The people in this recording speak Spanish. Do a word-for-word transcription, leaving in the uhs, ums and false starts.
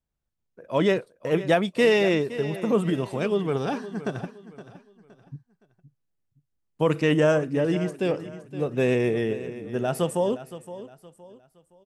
Oye, eh, ya vi que te gustan los videojuegos, ¿verdad? Porque ya, ya dijiste lo de, de Last of Us.